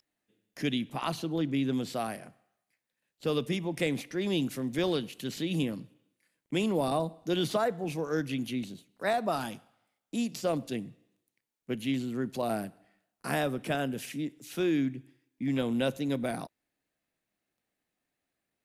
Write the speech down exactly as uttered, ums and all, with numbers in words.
Could he possibly be the Messiah? So the people came streaming from village to see him. Meanwhile, the disciples were urging Jesus, Rabbi, eat something. But Jesus replied, I have a kind of food you know nothing about.